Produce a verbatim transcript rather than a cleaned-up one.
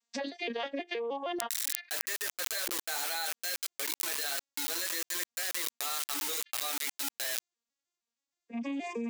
अच्छे से पता है उतारा आता है तो बड़ी मजा आती है, मतलब जैसे लगता है अरे वाह हम लोग हवा में एकदम